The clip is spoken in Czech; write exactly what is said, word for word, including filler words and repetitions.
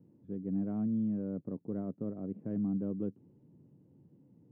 že generální prokurátor Avichaj Mandelblit